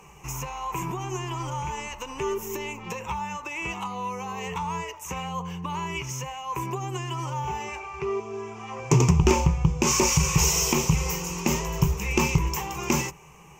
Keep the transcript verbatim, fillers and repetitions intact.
One little lie, then I think that I'll be alright. I tell myself one little lie.